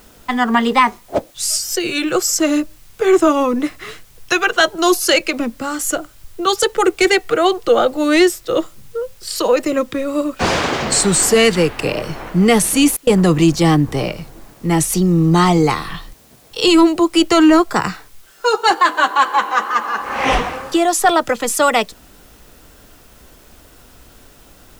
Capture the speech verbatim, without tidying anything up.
La normalidad. Sí, lo sé. Perdón. De verdad no sé qué me pasa. No sé por qué de pronto hago esto. Soy de lo peor. Sucede que nací siendo brillante. Nací mala. Y un poquito loca. Quiero ser la profesora.